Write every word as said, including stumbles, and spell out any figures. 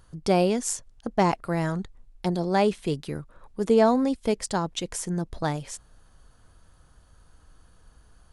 A dais, a background, and a lay figure were the only fixed objects in the place.